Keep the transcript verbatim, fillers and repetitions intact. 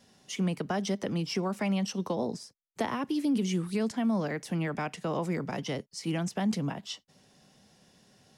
So you make a budget that meets your financial goals. The app even gives you real-time alerts when you're about to go over your budget, so you don't spend too much.